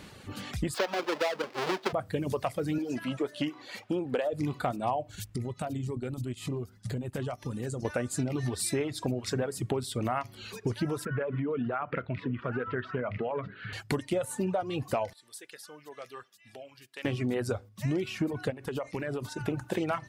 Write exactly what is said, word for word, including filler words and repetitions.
Isso é uma jogada muito bacana, eu vou estar fazendo um vídeo aqui em breve no canal. Eu vou estar ali jogando do estilo caneta japonesa, vou estar ensinando vocês como você deve se posicionar, o que você deve olhar para conseguir fazer a terceira bola, porque é fundamental. Se você quer ser um jogador bom de tênis de mesa no estilo caneta japonesa, você tem que treinar